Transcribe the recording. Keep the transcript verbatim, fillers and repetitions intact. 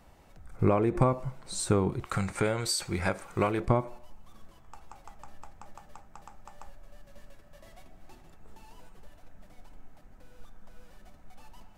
lollipop, so it confirms we have lollipop.